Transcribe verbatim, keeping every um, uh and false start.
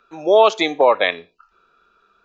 most important.